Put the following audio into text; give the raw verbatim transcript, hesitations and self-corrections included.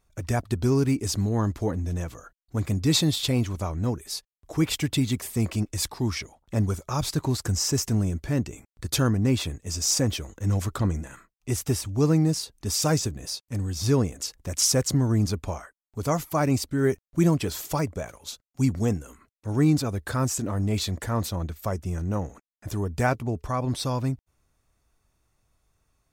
Adaptability is more important than ever. When conditions change without notice, quick strategic thinking is crucial. And with obstacles consistently impending, determination is essential in overcoming them. It's this willingness, decisiveness, and resilience that sets Marines apart. With our fighting spirit, we don't just fight battles, we win them. Marines are the constant our nation counts on to fight the unknown. And through adaptable problem solving,